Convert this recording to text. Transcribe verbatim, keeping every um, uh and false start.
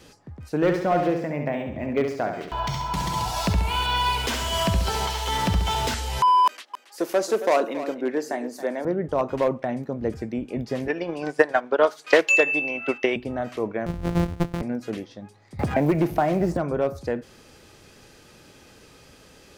So let's not waste any time and get started. So first of all, in computer science, whenever we talk about time complexity, it generally means the number of steps that we need to take in our program final solution. And we define this number of steps